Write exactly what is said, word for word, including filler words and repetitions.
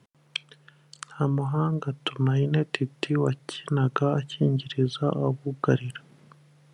Ntamuhanga Tumaine Tity wakinaga akingiriza abugarira